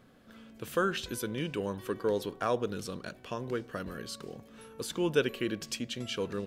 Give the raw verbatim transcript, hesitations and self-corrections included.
The first is a new dorm for girls with albinism at Pongway Primary School, a school dedicated to teaching children